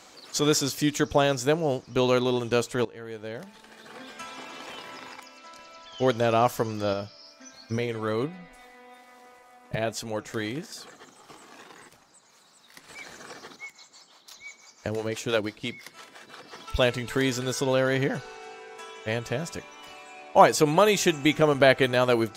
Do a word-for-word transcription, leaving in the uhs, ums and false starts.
So this is future plans. Then we'll build our little industrial area there. Cordon that off from the main road. Add some more trees. And we'll make sure that we keep planting trees in this little area here. Fantastic. All right, so money should be coming back in now that we've